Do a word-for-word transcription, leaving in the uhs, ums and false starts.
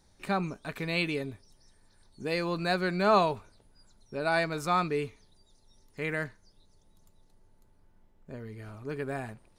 become a Canadian, they will never know that I am a zombie. Hater. There we go. Look at that.